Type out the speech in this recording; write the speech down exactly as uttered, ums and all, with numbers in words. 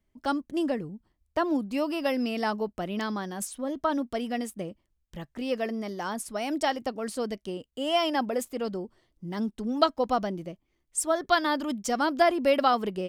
ಕಂಪ್ನಿಗಳು ತಮ್ ಉದ್ಯೋಗಿಗಳ್ ಮೇಲಾಗೋ ಪರಿಣಾಮನ ಸ್ವಲ್ಪನೂ ಪರಿಗಣಿಸ್ದೇ ಪ್ರಕ್ರಿಯೆಗಳ್ನೆಲ್ಲ ಸ್ವಯಂಚಾಲಿತಗೊಳ್ಸೋದಕ್ಕೆ ಎ.ಐ.ನ ಬಳಸ್ತಿರೋದು ನಂಗ್ ತುಂಬಾ ಕೋಪ ಬಂದಿದೆ. ಸ್ವಲ್ಪನಾದ್ರೂ ಜವಾಬ್ದಾರಿ ಬೇಡ್ವಾ ಅವ್ರಿಗೆ!